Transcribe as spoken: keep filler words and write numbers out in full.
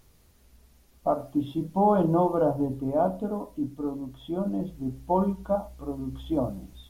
Participó en obras de teatro y producciones de Polka Producciones.